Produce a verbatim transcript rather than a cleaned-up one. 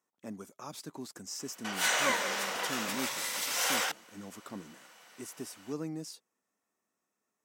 And with obstacles consistently encountered, determination is essential in overcoming them. It's this willingness